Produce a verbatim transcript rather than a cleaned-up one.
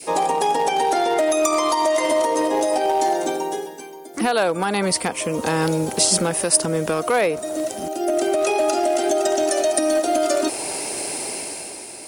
Hello, my name is Katrin and this is my first time in Belgrade.